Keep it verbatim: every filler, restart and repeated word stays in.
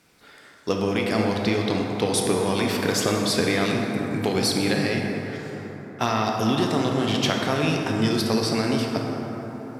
Lebo Rick a Morty o tom to ospevovali v kreslenom seriáli vo vesmíre, hej. A ľudia tam normálne, že čakali a nedostalo sa na nich a